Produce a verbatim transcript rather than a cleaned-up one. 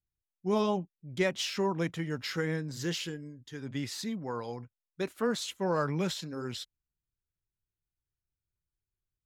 We'll get shortly to your transition to the V C world, but first for our listeners,